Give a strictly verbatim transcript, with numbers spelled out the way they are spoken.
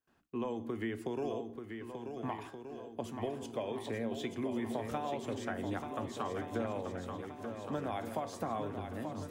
lopen weer voorop. Maar als bondscoach, hè, als ik Louis van Gaal zou zijn, ja, dan zou ik wel mijn hart vasthouden. Hè.